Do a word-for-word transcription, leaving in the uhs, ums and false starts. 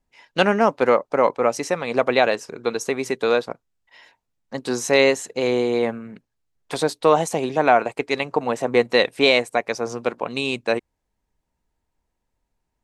No, no, no, pero, pero, pero así se llama Isla Baleares, donde está Ibiza y todo eso. Entonces, em, entonces todas estas islas, la verdad es que tienen como ese ambiente de fiesta, que son súper bonitas.